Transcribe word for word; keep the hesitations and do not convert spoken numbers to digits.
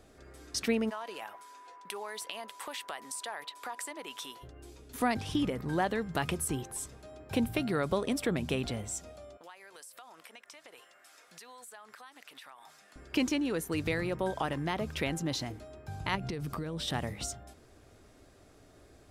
Streaming audio. Doors and push-button start proximity key. Front heated leather bucket seats. Configurable instrument gauges. Wireless phone connectivity. Dual zone climate control. Continuously variable automatic transmission. Active grille shutters.